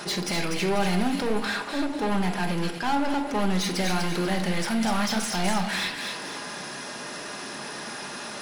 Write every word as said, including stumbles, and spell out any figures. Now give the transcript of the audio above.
주제로 유월에는 또 호흡보온의 달이니까 호흡보온을 주제로 한 노래들을 선정하셨어요.